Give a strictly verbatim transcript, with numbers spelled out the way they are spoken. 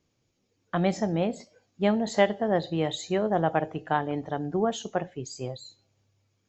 A més a més, hi ha una certa desviació de la vertical entre ambdues superfícies.